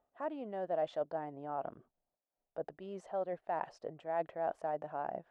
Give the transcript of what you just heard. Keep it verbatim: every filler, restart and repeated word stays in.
How do you know that I shall die in the autumn?" But the bees held her fast and dragged her outside the hive.